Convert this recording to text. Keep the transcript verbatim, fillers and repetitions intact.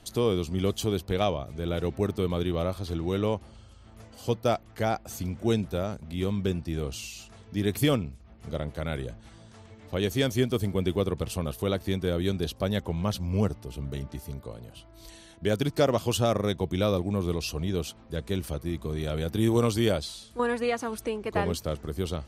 agosto de dos mil ocho despegaba del aeropuerto de Madrid-Barajas el vuelo J K cincuenta guión veintidós. Dirección, Gran Canaria. Fallecían ciento cincuenta y cuatro personas. Fue el accidente de avión de España con más muertos en veinticinco años. Beatriz Carvajosa ha recopilado algunos de los sonidos de aquel fatídico día. Beatriz, buenos días. Buenos días, Agustín, ¿qué tal? ¿Cómo estás, preciosa?